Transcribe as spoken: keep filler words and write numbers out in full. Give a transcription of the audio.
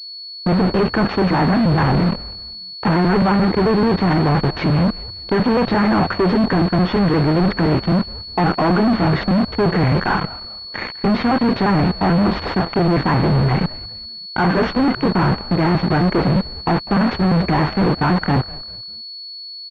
लेकिन एक कप से ज्यादा न डालें। थायराइड वालों के लिए ये चाय बहुत अच्छी है क्योंकि ये चाय ऑक्सीजन कंजम्पशन रेगुलेट करेगी और ऑर्गन फंक्शनिंग ठीक रहेगा। इन शॉर्ट ये चाय ऑलमोस्ट सबके लिए फायदेमंद है। अब दस मिनट के बाद गैस बंद करें और पाँच मिनट गैस से उतार कर